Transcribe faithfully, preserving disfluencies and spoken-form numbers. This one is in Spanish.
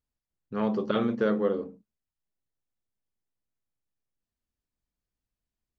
No, totalmente de acuerdo.